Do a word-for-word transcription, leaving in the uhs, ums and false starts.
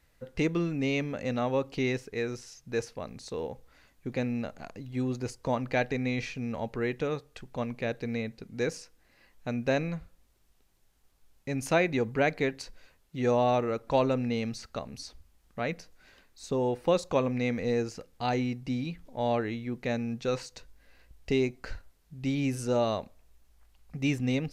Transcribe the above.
Table name in our case is this one. So you can uh, use this concatenation operator to concatenate this, and then inside your brackets your uh, column names comes, right? So first column name is I D, or you can just take these uh, these names